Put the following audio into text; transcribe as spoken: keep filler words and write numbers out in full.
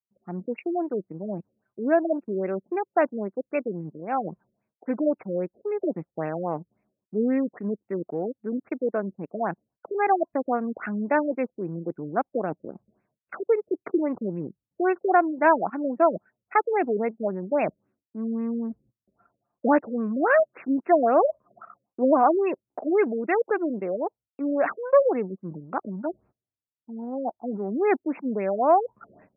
잠시 쉬는 도중에 우연한 기회로 스냅 사진을 찍게 됐는데요. 그게 저의 취미가 됐어요. 늘 근육 들고 눈치 보던 제가 카메라 앞에선 당당해질 수 있는 게 놀랍더라고요. 사진 찍히는 재미, 쏠쏠합니다 하면서 사진을 보내주셨는데, 음, 와, 정말? 진짜요? 와, 아니, 거의 모델급인데요? 이 한복을 입으신 건가? 인가? 아, 아, 너무 예쁘신데요?